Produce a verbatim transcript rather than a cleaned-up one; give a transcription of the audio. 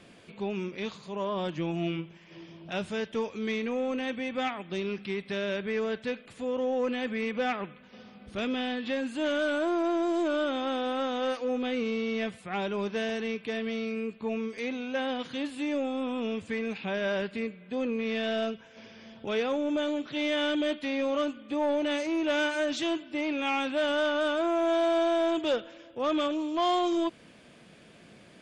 إخراجهم أفتؤمنون ببعض الكتاب وتكفرون ببعض فما جزاء من يفعل ذلك منكم إلا خزي في الحياة الدنيا ويوم القيامة يردون إلى أشد العذاب وما الله